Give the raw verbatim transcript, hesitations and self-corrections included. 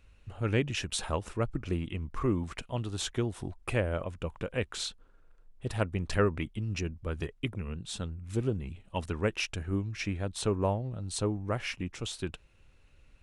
Her ladyship's health rapidly improved under the skilful care of Doctor X. It had been terribly injured by the ignorance and villainy of the wretch to whom she had so long and so rashly trusted.